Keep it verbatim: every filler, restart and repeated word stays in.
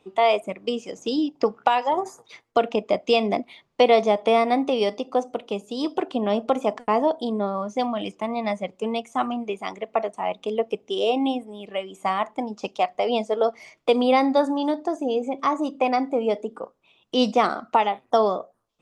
de servicios, ¿sí? Tú pagas porque te atiendan, pero ya te dan antibióticos porque sí, porque no y por si acaso, y no se molestan en hacerte un examen de sangre para saber qué es lo que tienes, ni revisarte, ni chequearte bien, solo te miran dos minutos y dicen, ah, sí, ten antibiótico, y ya, para todo.